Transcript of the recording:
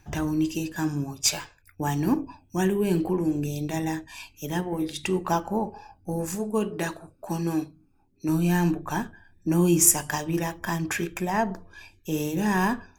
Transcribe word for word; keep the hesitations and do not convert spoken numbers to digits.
Tawuni ke Kamwokya. Wano waliwo enkulungo endala era bw'ogituukako ovuga odda ku kkono n'oyambuka n'oyisa Kabira Country Club era